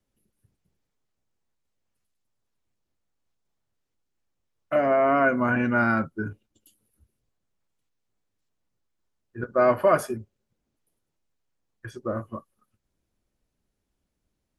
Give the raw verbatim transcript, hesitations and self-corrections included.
Ah, imagínate. Eso estaba fácil. Eso estaba fácil.